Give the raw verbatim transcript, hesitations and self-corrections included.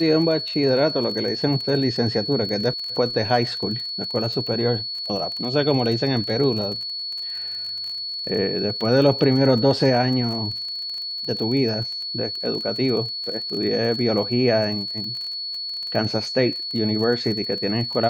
en bachillerato, lo que le dicen ustedes licenciatura, que es después de high school, la escuela superior, no sé cómo le dicen en Perú, la, eh, después de los primeros doce años de tu vida de educativo, pues estudié biología en, en Kansas State University, que tiene escuelas